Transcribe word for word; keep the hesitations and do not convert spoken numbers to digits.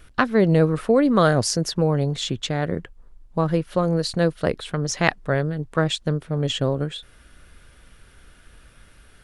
"I've ridden over forty miles since morning," she chattered, while he flung the snowflakes from his hat brim and brushed them from his shoulders.